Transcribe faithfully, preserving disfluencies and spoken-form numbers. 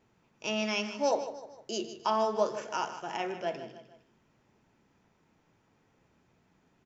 And I hope it all works out for everybody.